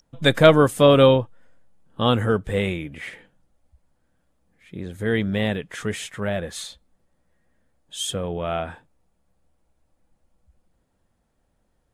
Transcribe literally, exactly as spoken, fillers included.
the cover photo on her page. She's very mad at Trish Stratus. So, uh...